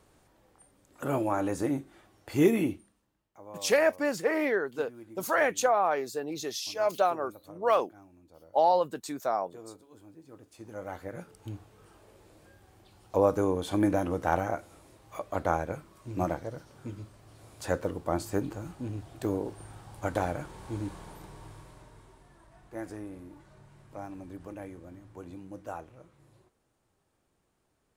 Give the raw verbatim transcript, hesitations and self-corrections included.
र उहाँले चाहिँ फेरि champ is here, the, the franchise, and he's just shoved down our throat all of the two thousands. अब त्यो संविधानको धारा हटाएर नराखेर छहत्तर को पाँच थियो नि त त्यो हटाएर त्यहाँ चाहिँ प्रधानमन्त्री बनाइयो भने भोलि मुद्दा हालेर